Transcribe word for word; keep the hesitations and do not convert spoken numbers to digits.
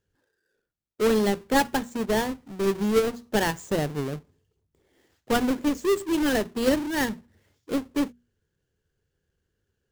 o en la capacidad de Dios para hacerlo. Cuando Jesús vino a la tierra, este